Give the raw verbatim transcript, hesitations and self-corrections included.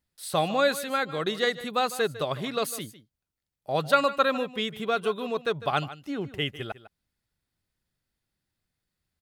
ସମୟ ସୀମା ଗଡ଼ିଯାଇଥିବା ସେ ଦହି ଲସି ଅଜାଣତରେ ମୁଁ ପିଇଥିବା ଯୋଗୁଁ ମୋତେ ବାନ୍ତି ଉଠେଇଥିଲା।